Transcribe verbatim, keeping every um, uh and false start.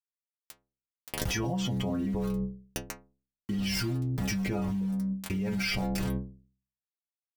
Durant son temps libre, il joue du caron et aime chanter.